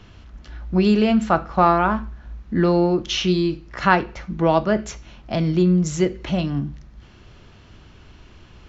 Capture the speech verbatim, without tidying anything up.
William Farquhar Loh Choo Kiat Robert and Lim Tze Peng